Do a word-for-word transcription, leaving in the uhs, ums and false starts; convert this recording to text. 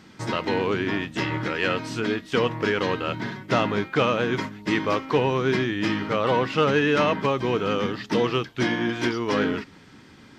С тобой дикая цветет природа, там и кайф, и покой, и хорошая погода. Что же ты зеваешь?